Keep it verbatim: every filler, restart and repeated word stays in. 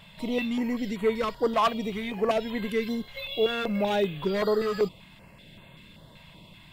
फिर ये नीली भी दिखेगी आपको, लाल भी दिखेगी, गुलाबी भी दिखेगी। Oh my God. और ये जो